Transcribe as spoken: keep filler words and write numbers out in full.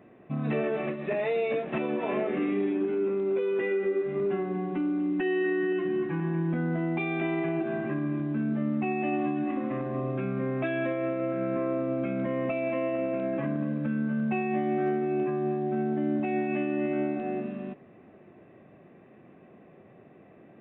Same for you.